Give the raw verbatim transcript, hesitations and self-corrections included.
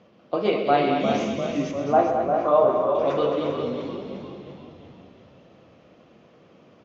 Okay, my least disliked chore would probably be